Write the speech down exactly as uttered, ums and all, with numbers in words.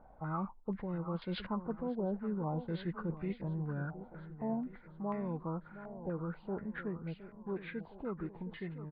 Well, the boy was as comfortable where he was as he could be anywhere, and, moreover, there was certain treatment which should still be continued.